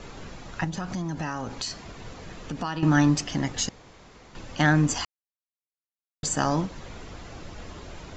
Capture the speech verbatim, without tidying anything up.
I'm talking about the body-mind connection and how yourself